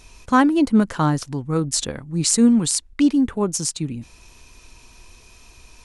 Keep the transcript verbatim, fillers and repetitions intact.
Climbing into Mackay's little roadster, we soon were speeding towards the studio.